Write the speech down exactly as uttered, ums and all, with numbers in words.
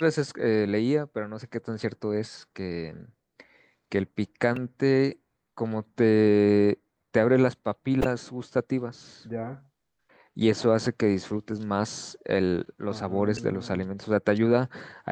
veces eh, leía, pero no sé qué tan cierto es que, que el picante como te, te abre las papilas gustativas Ya. y eso hace que disfrutes más el, los sabores de los Ah, alimentos. O sea, te ayuda a